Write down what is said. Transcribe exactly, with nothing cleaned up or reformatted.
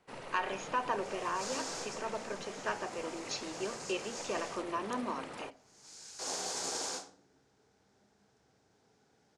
Arrestata l'operaia, si trova processata per omicidio e rischia la condanna a morte.